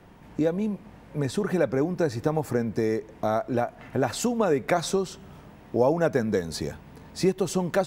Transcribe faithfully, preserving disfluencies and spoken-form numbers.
Y a mí me surge la pregunta de si estamos frente a la, a la suma de casos o a una tendencia. Si estos son casos